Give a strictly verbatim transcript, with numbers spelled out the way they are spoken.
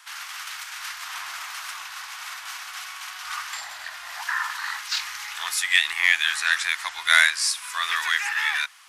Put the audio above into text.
Once you get in here, there's actually a couple guys further away from you that